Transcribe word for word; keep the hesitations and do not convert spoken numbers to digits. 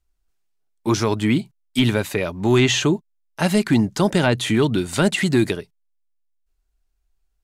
Aujourd'hui, il va faire beau et chaud avec une température de vingt-huit degrés.